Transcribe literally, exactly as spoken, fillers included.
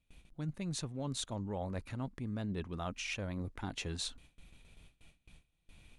When things have once gone wrong, they cannot be mended without showing the patches.